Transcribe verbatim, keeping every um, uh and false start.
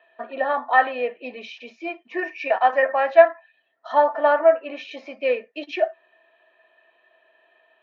İlham Aliyev ilişkisi Türkiye-Azerbaycan halklarının ilişkisi değil. İki